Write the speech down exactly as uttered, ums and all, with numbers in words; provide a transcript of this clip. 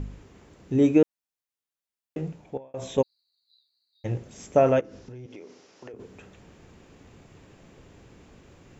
Legal Hua and Starlight Radio Road.